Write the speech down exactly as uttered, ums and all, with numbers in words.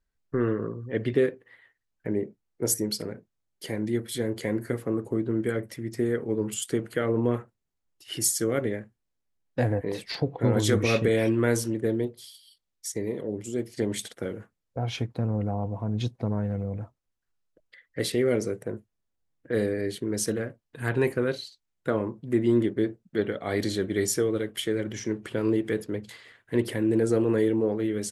Hmm. E bir de hani nasıl diyeyim sana, kendi yapacağın, kendi kafanda koyduğun bir aktiviteye olumsuz tepki alma hissi var ya. Evet, Hani çok "Ha, yorucu bir acaba şey. beğenmez mi" demek seni olumsuz etkilemiştir tabii. Gerçekten öyle abi. Hani cidden aynen öyle. Her şey var zaten. Ee, şimdi mesela her ne kadar tamam dediğin gibi böyle ayrıca bireysel olarak bir şeyler düşünüp planlayıp etmek, hani kendine zaman ayırma olayı